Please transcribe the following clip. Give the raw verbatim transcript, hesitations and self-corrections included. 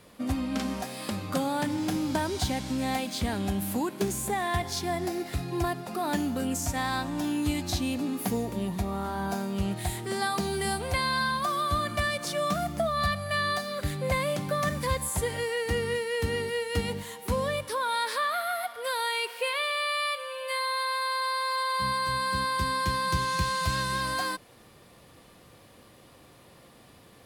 Con bám chặt Ngài chẳng phút xa chân, mắt con bừng sáng như chim phụng hoàng. Lòng nương náu nơi Chúa toàn năng, nay con thật sự vui thỏa hát ngợi khen Ngài.